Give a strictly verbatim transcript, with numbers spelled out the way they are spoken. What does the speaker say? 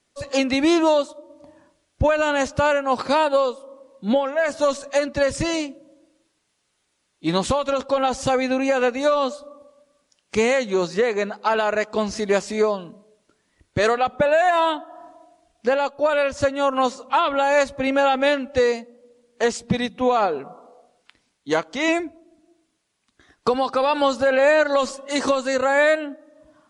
individuos puedan estar enojados, molestos entre sí, y nosotros con la sabiduría de Dios, que ellos lleguen a la reconciliación. Pero la pelea de la cual el Señor nos habla es primeramente espiritual. Y aquí, como acabamos de leer, los hijos de Israel